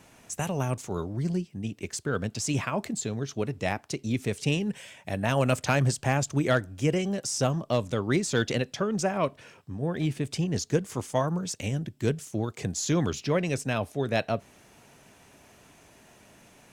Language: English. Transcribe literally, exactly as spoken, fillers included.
So that allowed for a really neat experiment to see how consumers would adapt to E fifteen. And now enough time has passed, we are getting some of the research, and it turns out more E fifteen is good for farmers and good for consumers. Joining us now for that update